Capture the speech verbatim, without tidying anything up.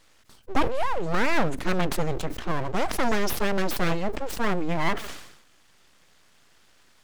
But you love coming to the gift hall. That's the last time I saw you perform here.